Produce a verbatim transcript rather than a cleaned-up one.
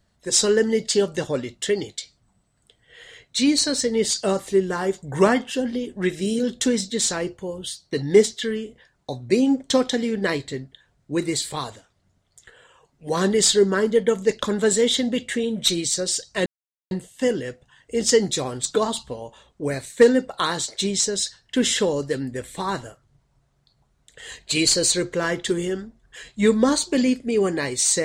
the solemnity of the Holy Trinity. Jesus in his earthly life gradually revealed to his disciples the mystery of being totally united with his Father. One is reminded of the conversation between Jesus and Philip in Saint John's Gospel, where Philip asked Jesus to show them the Father. Jesus replied to him, "You must believe me when I say